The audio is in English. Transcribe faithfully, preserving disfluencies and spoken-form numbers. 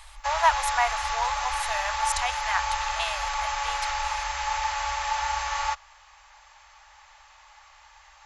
All that was made of wool or fur was taken out to be aired and beaten.